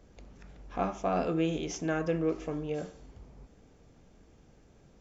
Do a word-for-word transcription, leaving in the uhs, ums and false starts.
how far away is Nathan Road from here